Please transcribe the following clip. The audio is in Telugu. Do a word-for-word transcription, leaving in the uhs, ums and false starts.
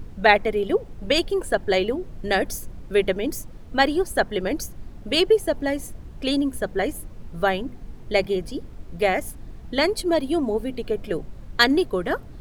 బ్యాటరీలు, బేకింగ్ సప్లైలు, నట్స్, విటమిన్స్ మరియు supplements, baby supplies, cleaning supplies, wine, luggage, gas, lunch మరియు మూవీ టిక్కెట్లు అన్నీ కూడా